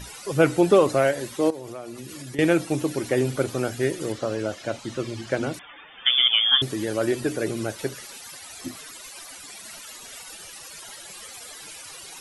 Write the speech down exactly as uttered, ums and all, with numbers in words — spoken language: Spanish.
O sea, el punto, o sea, esto, o sea, viene el punto porque hay un personaje, o sea, de las cartitas mexicanas, y el valiente trae un machete.